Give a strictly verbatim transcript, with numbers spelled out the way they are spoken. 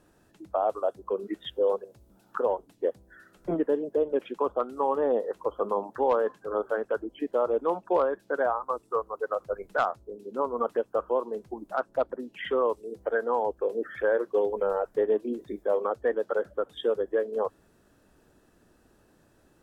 si parla di condizioni croniche. Quindi per intenderci cosa non è e cosa non può essere una sanità digitale, non può essere Amazon della sanità, quindi non una piattaforma in cui a capriccio mi prenoto, mi scelgo una televisita, una teleprestazione diagnostica